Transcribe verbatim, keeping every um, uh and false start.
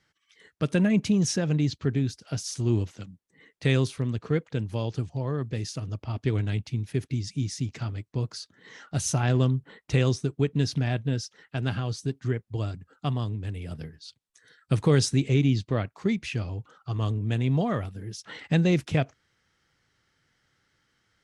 But the nineteen seventies produced a slew of them. Tales from the Crypt and Vault of Horror, based on the popular nineteen fifties E C comic books, Asylum, Tales That Witness Madness, and The House That Dripped Blood, among many others. Of course, the eighties brought Creepshow, among many more others, and they've kept